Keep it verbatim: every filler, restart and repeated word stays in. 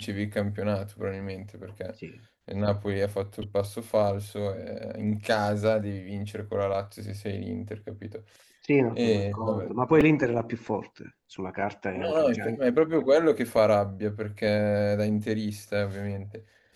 vincevi il campionato probabilmente, perché Sì. il Napoli ha fatto il passo falso e in casa devi vincere con la Lazio se sei l'Inter, capito? Sì, no, sono E d'accordo. vabbè. Ma poi l'Inter è la più forte sulla carta e No, anche no, in infatti, ma è proprio quello che fa rabbia, perché da interista, ovviamente.